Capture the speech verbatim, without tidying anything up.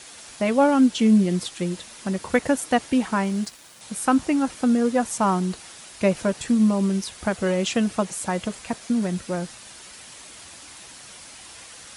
They were on Union Street when a quicker step behind, a something of familiar sound, gave her two moments' preparation for the sight of Captain Wentworth.